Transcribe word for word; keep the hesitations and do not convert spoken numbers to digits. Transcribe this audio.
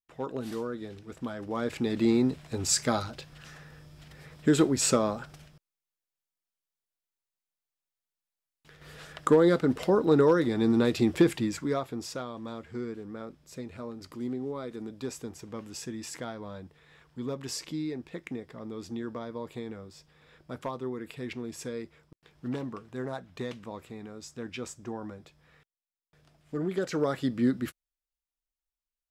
Portland, Oregon with my wife Nadine and Scott. Here's what we saw. Growing up in Portland, Oregon in the nineteen fifties, we often saw Mount Hood and Mount Saint Helens gleaming white in the distance above the city's skyline. We loved to ski and picnic on those nearby volcanoes. My father would occasionally say, "Remember, they're not dead volcanoes, they're just dormant." When we got to Rocky Butte before